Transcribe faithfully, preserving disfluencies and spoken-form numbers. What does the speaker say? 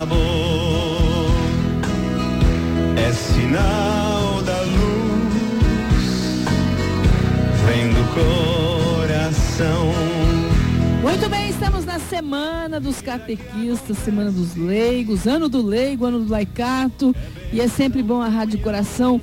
Amor é sinal da luz, vem do coração. Muito bem, estamos na semana dos catequistas, semana dos leigos, ano do leigo, ano do laicato, e é sempre bom a Rádio Coração